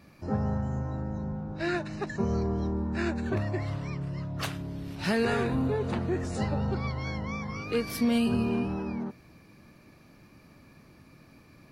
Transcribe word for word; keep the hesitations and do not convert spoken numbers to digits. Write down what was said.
Hello, it's me.